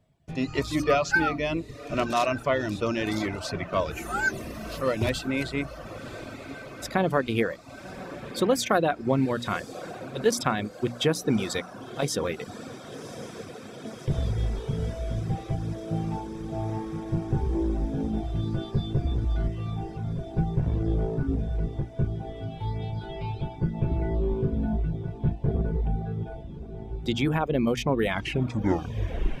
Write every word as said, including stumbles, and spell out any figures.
If you douse me again and I'm not on fire, I'm donating you to City College. All right, nice and easy. It's kind of hard to hear it. So let's try that one more time, but this time with just the music isolated. Did you have an emotional reaction to the